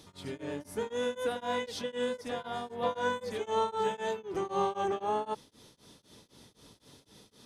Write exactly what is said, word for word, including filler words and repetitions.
却死在十架挽救人堕落。